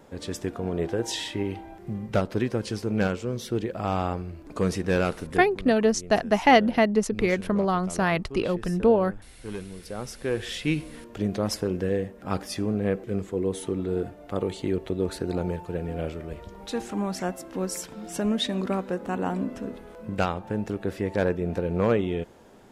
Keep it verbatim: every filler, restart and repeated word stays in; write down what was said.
acestei comunități și datorită acestor neajunsuri a considerat de Frank noticed that the head had disappeared from alongside the open door. Îl înmulțească și printr-o astfel de acțiune în folosul parohiei ortodoxe de la Miercurea Mirajului. Ce frumos ați spus, să nu-și îngroape talentul. Da, pentru că fiecare dintre noi